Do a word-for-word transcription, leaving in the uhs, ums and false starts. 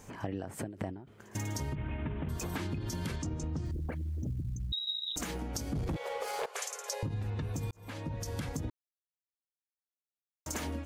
හරි ලස්සන තැනක්.